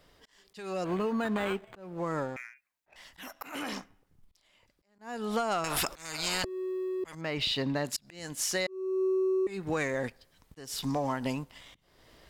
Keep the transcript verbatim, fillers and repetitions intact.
to illuminate the world. And I love our information that's being said everywhere this morning.